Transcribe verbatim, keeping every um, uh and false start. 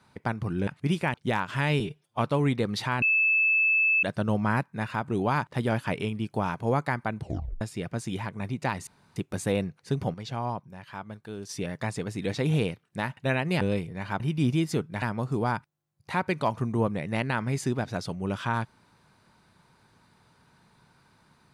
ปันผลเลยวิธีการอยากให้ Auto Redemption อัตโนมัตินะครับหรือว่าทยอยขายเองดีกว่าเพราะว่าการปันผลจะเสียภาษีหักหน้าที่จ่าย สิบเปอร์เซ็นต์ ซึ่งผมไม่ชอบนะครับมันคือเสียการเสียภาษีโดยใช้เหตุนะดังนั้นเนี่ยเลยนะครับที่ดีที่สุดนะครับก็คือว่าถ้าเป็นกองทุนรวมเนี่ยแนะนำให้ซื้อแบบสะสมมูลค่า